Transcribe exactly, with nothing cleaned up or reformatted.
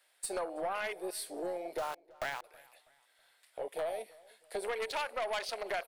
to know why this room got crowded, okay? Because when you talk about why someone got